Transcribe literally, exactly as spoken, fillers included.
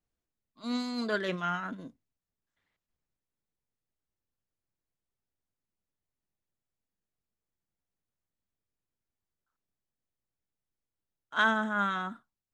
อืมโดเรมอนอ่าฮะ